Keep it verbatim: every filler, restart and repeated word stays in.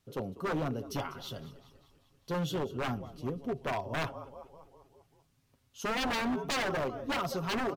种各样的假神，真是晚节不保啊！所罗门到了亚斯他路，